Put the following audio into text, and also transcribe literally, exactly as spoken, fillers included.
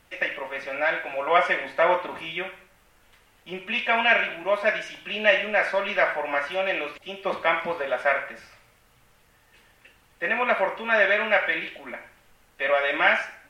y profesional, como lo hace Gustavo Trujillo, implica una rigurosa disciplina y una sólida formación en los distintos campos de las artes. Tenemos la fortuna de ver una película, pero además